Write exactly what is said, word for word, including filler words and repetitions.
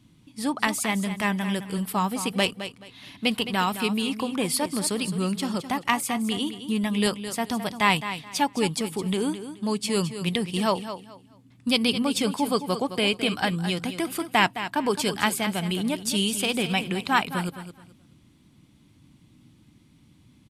giúp a sê an nâng cao năng lực ứng phó với dịch bệnh. Bên cạnh đó, phía Mỹ cũng đề xuất một số định hướng cho hợp tác a sê an Mỹ như năng lượng, giao thông vận tải, trao quyền cho phụ nữ, môi trường, biến đổi khí hậu. Nhận định môi trường khu vực và quốc tế tiềm ẩn nhiều thách thức phức tạp, các bộ trưởng a sê an và Mỹ nhất trí sẽ đẩy mạnh đối thoại và hợp tác.